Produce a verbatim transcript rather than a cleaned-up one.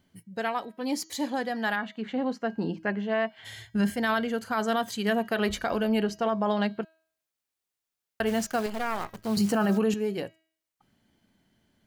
brala úplně s přehledem narážky všech ostatních, takže ve finále, když odcházela třída, tak Karlička ode mě dostala balonek, protože tady dneska vyhrála. O tom zítra nebudeš vědět.